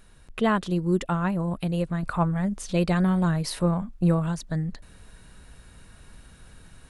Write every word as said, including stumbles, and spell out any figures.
Gladly would I or any of my comrades lay down our lives for your husband.